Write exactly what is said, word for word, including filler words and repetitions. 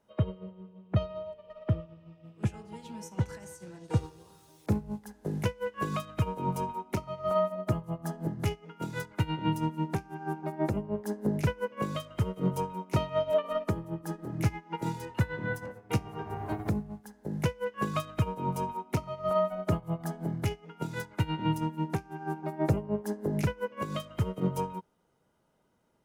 Aujourd'hui, je me sens très Simone de Beauvoir.